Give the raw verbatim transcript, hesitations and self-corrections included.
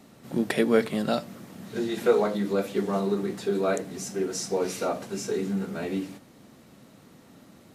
we'll keep working at that. Do you feel like you've left your run a little bit too late? Just a bit of a slow start to the season that maybe